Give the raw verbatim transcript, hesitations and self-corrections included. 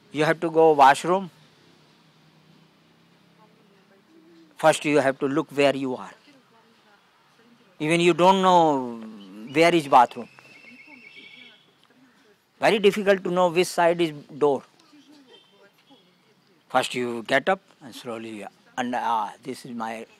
You have to go washroom. First you have to look where you are. Even you don't know where is bathroom. Very difficult to know which side is door. First you get up and slowly, and ah, this is my